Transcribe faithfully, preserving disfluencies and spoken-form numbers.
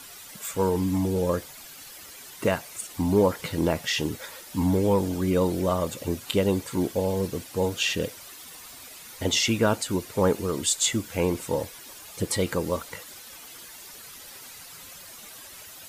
for more depth, more connection, more real love, and getting through all of the bullshit. And she got to a point where it was too painful to take a look.